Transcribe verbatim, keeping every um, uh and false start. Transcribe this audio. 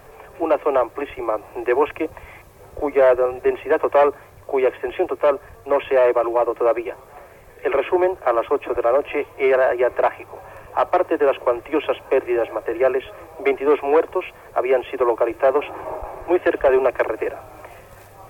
Una zona amplísima de bosque cuya densidad total, cuya extensión total no se ha evaluado todavía. El resumen a las ocho de la noche era ya trágico. Aparte de las cuantiosas pérdidas materiales, veintidós muertos habían sido localizados muy cerca de una carretera.